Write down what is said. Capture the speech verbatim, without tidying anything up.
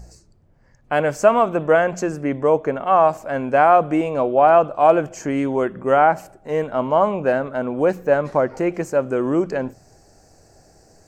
And if some of the branches be broken off, and thou being a wild olive tree wert grafted in among them, and with them partakest of the root and